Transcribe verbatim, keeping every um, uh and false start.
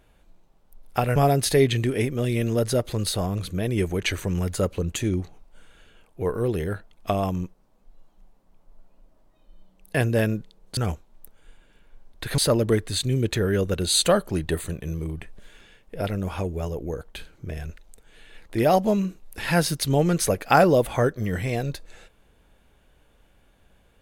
I don't come out on stage and do eight million Led Zeppelin songs, many of which are from Led Zeppelin two or earlier. Um, and then, no. To come celebrate this new material that is starkly different in mood. I don't know how well it worked, man. The album has its moments, like I love Heart in Your Hand.